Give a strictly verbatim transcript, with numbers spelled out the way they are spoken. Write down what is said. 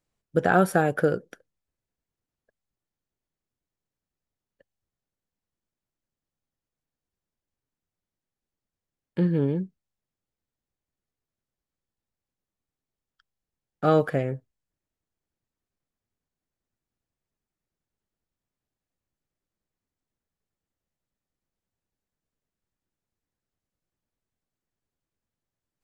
but the outside cooked. Mm-hmm. Okay.